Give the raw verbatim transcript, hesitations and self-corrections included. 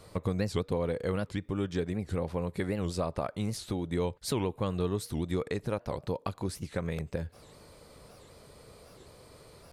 Il condensatore è una tipologia di microfono che viene usata in studio solo quando lo studio è trattato acusticamente.